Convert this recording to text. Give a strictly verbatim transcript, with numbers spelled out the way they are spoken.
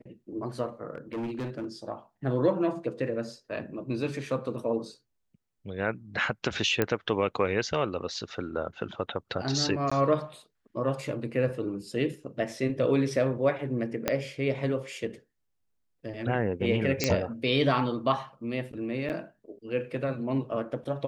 المنظر جميل جدا الصراحة. احنا بنروح نقف في الكافتيريا بس، فاهم؟ ما بننزلش الشط ده خالص. بجد حتى في الشتاء بتبقى كويسة ولا بس في ال- في الفترة بتاعة انا الصيف؟ ما رحت ما رحتش قبل كده في الصيف، بس انت قول لي سبب واحد ما تبقاش هي حلوة في الشتاء. لا فاهم؟ هي هي جميلة كده كده الصراحة. بعيدة عن البحر مية في المية، وغير كده المنظر انت بتروح